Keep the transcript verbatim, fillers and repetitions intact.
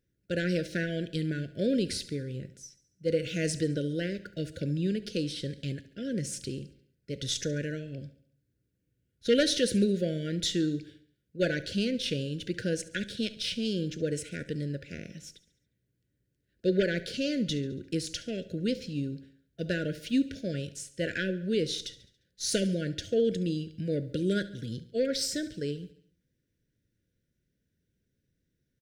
But I have found in my own experience that it has been the lack of communication and honesty that destroyed it all. So let's just move on to what I can change, because I can't change what has happened in the past. But what I can do is talk with you about a few points that I wished someone told me more bluntly, or simply